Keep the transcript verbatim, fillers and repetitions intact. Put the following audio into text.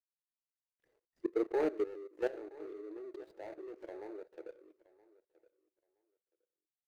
Si propone di realizzare un collegamento stabile tra mondo e cervello.